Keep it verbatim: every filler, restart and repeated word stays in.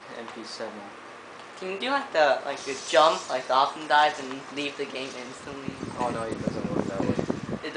M P seven. Can you do like the like the jump, like the awesome dive, and leave the game instantly? Oh no, it doesn't work that way. It